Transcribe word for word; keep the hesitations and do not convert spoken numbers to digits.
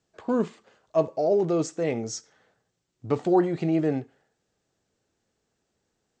proof of all of those things before you can even